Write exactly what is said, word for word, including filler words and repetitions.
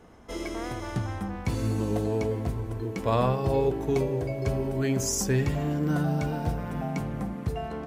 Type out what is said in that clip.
No palco em cena,